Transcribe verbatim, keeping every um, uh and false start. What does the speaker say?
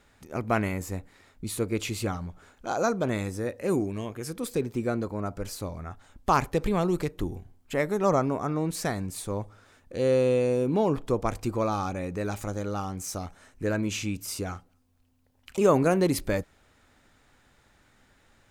albanese, visto che ci siamo. L'albanese è uno che, se tu stai litigando con una persona, parte prima lui che tu. Cioè che loro hanno, hanno un senso eh, molto particolare della fratellanza, dell'amicizia. Io ho un grande rispetto.